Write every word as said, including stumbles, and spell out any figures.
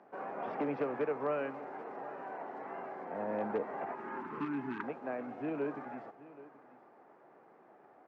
Just giving himself a bit of room. And nicknamed Zulu because he's